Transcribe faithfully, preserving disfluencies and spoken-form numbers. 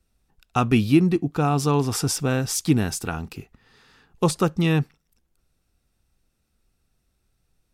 aby jindy ukázal zase své stinné stránky. Ostatně